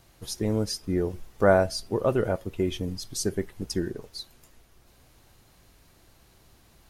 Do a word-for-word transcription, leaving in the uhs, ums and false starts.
of stainless steel, brass, or other application-specific materials.